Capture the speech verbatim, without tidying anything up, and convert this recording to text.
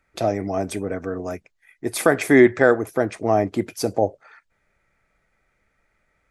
Italian wines or whatever. Like, it's French food, pair it with French wine, keep it simple.